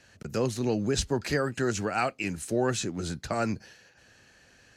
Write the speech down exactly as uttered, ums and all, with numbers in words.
But those little whisper characters were out in force. It was a ton.